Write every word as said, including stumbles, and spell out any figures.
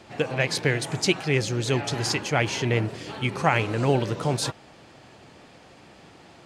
that they've experienced, particularly as a result of the situation in Ukraine and all of the consequences